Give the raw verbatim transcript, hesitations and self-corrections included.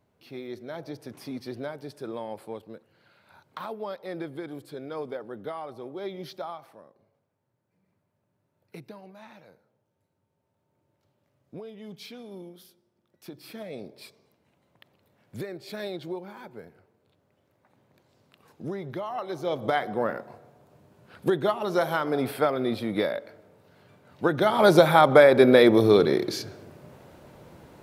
kids, not just to teachers, not just to law enforcement. I want individuals to know that regardless of where you start from, it don't matter. When you choose to change, then change will happen. Regardless of background, regardless of how many felonies you got, regardless of how bad the neighborhood is.